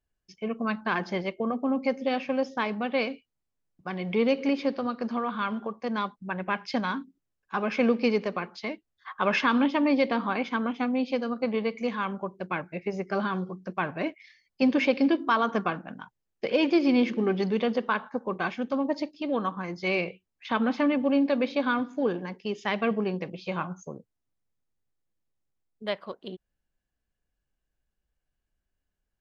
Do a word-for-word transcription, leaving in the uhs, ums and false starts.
এরকম একটা আছে যে কোনো কোনো ক্ষেত্রে আসলে সাইবারে মানে ডিরেক্টলি সে তোমাকে ধরো হার্ম করতে না মানে পারছে না, আবার সে লুকিয়ে যেতে পারছে। আবার সামনাসামনি যেটা হয়, সামনাসামনি সে তোমাকে ডিরেক্টলি হার্ম করতে পারবে, ফিজিক্যাল হার্ম করতে পারবে, কিন্তু সে কিন্তু পালাতে পারবে না। তো এই যে জিনিসগুলো, যে দুইটার যে পার্থক্যটা, আসলে তোমার কাছে কি মনে হয় যে সামনাসামনি বুলিংটা বেশি হার্মফুল নাকি সাইবার বুলিংটা বেশি হার্মফুল? দেখো, এই